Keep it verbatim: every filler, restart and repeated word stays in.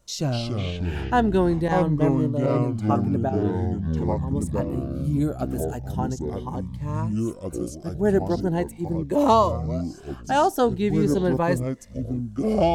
show. show. I'm going down memory lane and talking about we're almost at a year of this iconic podcast. Like, where did Brooklyn Heights even go? I also give you some advice.